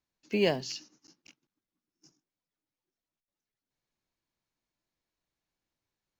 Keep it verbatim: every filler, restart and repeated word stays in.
Espies.